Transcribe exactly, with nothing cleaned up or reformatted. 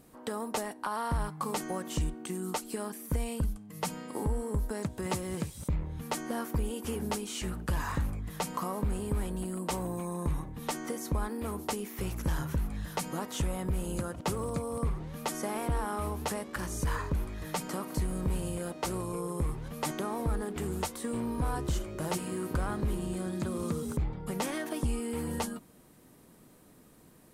Don't bet I could watch you do your thing. Ooh, baby, love me, give me sugar. Call me when you want. This one no be fake love. Watch me or do. Say now, Pekasa. Talk to me or do. I don't wanna do too much, but you got me on look. Whenever you